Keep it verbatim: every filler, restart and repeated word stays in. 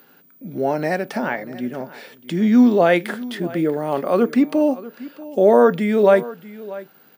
one at a time. Do you know? Do you like to be around other people, or do you like